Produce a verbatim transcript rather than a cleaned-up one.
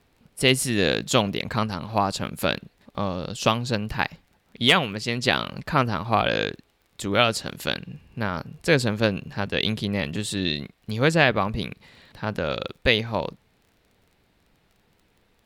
这次的重点抗糖化成分，呃，双生态。一样，我们先讲抗糖化的主要的成分。那这个成分它的 inky name 就是你会在保养品它的背后